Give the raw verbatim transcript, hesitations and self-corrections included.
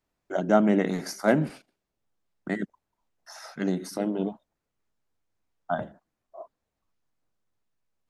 La dame, elle est extrême, mais elle est extrême, mais bon. Ouais.